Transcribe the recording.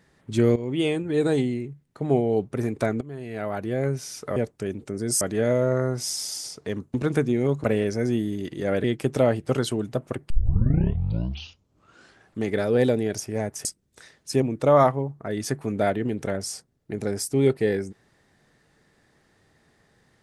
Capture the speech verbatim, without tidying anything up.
Yo bien, bien ahí como presentándome a varias, a- entonces varias em- emprendimientos, empresas y, y a ver qué, qué trabajito resulta porque me gradué de la universidad. Sí, sí, en un trabajo ahí secundario mientras, mientras estudio que es